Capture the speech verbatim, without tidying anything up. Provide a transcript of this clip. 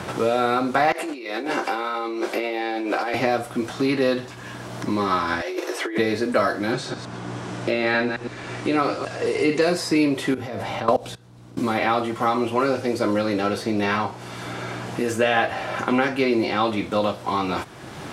Uh, I'm back again, um, and I have completed my Three Days of Darkness, and you know, it does seem to have helped my algae problems. One of the things I'm really noticing now is that I'm not getting the algae buildup on the